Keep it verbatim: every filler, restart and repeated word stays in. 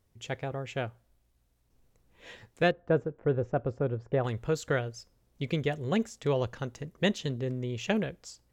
check out our show. That does it for this episode of Scaling Postgres. You can get links to all the content mentioned in the show notes.